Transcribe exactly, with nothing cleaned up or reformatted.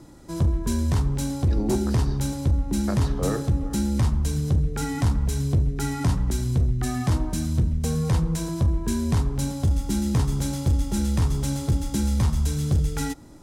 He looks at her.